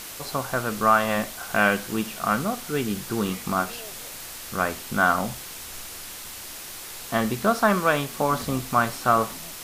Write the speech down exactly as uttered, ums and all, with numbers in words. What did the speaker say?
Also have a Briar Heart, which are not really doing much right now. And because I'm reinforcing myself